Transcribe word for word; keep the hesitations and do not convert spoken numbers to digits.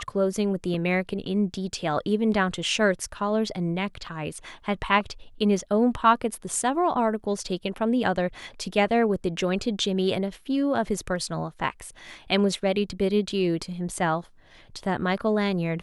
clothing with the American in detail, even down to shirts, collars, and neckties, had packed in his own pockets the several articles taken from the other, together with the jointed Jimmy and a few of his personal effects, and was ready to bid adieu to himself, to that Michael Lanyard